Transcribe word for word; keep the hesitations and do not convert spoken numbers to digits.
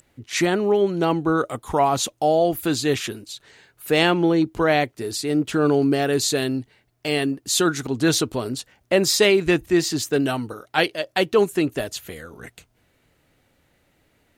general number across all physicians, family practice, internal medicine, and surgical disciplines, and say that this is the number. I, I don't think that's fair, Rick.